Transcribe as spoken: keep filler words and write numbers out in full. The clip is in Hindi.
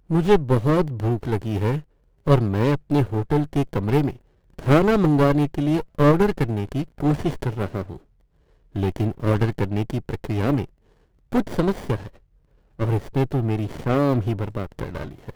मुझे बहुत भूख लगी है और मैं अपने होटल के कमरे में खाना मंगाने के लिए ऑर्डर करने की कोशिश कर रहा हूँ, लेकिन ऑर्डर करने की प्रक्रिया में कुछ समस्या है और इसने तो मेरी शाम ही बर्बाद कर डाली है।